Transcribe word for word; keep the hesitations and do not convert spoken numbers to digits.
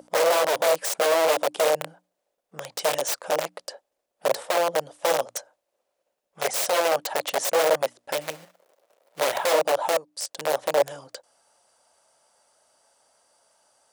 The lava wakes the olive again, my tears collect, and fall and filter. My soul touches low with pain, my horrible hopes to nothing amount.